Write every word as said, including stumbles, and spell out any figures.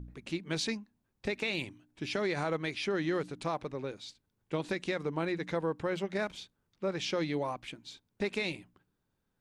but keep missing? Take AIM to show you how to make sure you're at the top of the list. Don't think you have the money to cover appraisal gaps? Let us show you options. Take AIM.